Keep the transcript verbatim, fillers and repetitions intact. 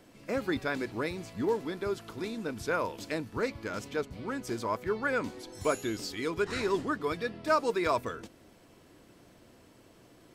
Every time it rains, your windows clean themselves and brake dust just rinses off your rims. But to seal the deal, we're going to double the offer.